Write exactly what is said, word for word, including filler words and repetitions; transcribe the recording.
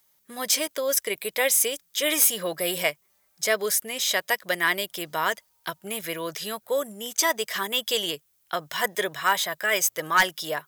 मुझे तो उस क्रिकेटर से चिढ़ सी हो गई है जब उसने शतक बनाने के बाद अपने विरोधियों को नीचा दिखाने के लिए अभद्र भाषा का इस्तेमाल किया।